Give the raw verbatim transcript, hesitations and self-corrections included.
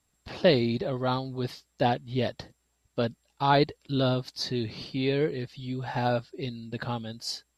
played around with that yet, but I'd love to hear if you have in the comments.